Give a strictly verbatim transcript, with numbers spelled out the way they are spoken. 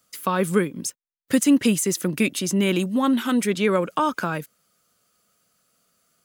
five rooms, putting pieces from Gucci's nearly one hundred-year-old archive